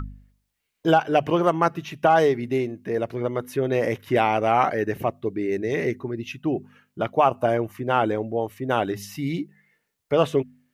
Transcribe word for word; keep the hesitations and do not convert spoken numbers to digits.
La, la programmaticità è evidente, la programmazione è chiara ed è fatto bene, e come dici tu, la quarta è un finale, è un buon finale, sì, però sono